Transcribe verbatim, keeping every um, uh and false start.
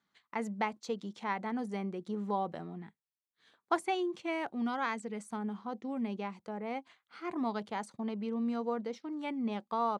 از بچگی کردن و زندگی وا بمونن. واسه این که اونا رو از رسانه ها دور نگه داره، هر موقع که از خونه بیرون می آوردشون یه نقاب